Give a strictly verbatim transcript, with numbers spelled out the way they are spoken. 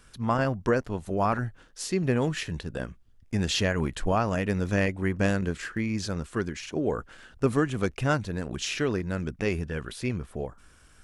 The mile breadth of water seemed an ocean to them. In the shadowy twilight and the vague reband of trees on the further shore, the verge of a continent which surely none but they had ever seen before.